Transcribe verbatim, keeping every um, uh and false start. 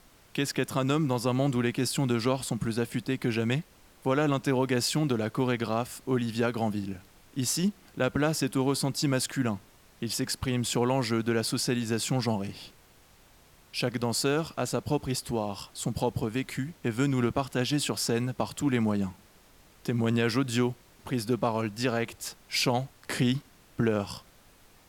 Qu'est-ce qu'être un homme dans un monde où les questions de genre sont plus affûtées que jamais ? Voilà l'interrogation de la chorégraphe Olivia Granville. Ici, la place est au ressenti masculin. Il s'exprime sur l'enjeu de la socialisation genrée. Chaque danseur a sa propre histoire, son propre vécu et veut nous le partager sur scène par tous les moyens. Témoignages audio, prise de parole directe, chants, cris, pleurs.